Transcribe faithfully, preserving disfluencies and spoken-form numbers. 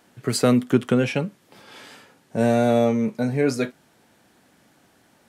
percent good condition. Um, and here's the